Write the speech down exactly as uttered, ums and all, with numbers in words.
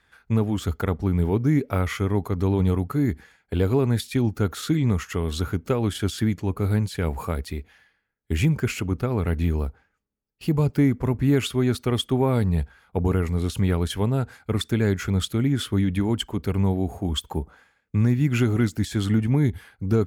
На вусах краплини води, а широка долоня руки лягла на стіл так сильно, що захиталося світло каганця в хаті. Жінка щебетала, раділа. «Хіба ти проп'єш своє старостування?» – обережно засміялась вона, розстеляючи на столі свою дівоцьку тернову хустку. «Не вік же гризтися з людьми, да